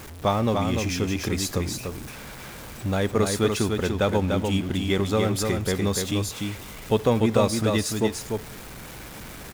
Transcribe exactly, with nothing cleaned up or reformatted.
Pánovi Ježišovi Kristovi. Najprv svedčil pred davom ľudí pri Jeruzalemskej pevnosti, potom vydal svedectvo